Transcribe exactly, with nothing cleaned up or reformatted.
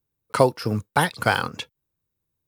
cultural background.